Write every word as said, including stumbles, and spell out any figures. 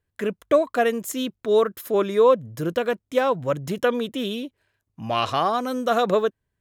Cryptocurrency पोर्ट्फोलियो द्रुतगत्या वर्धितम् इति महानन्दः भवति।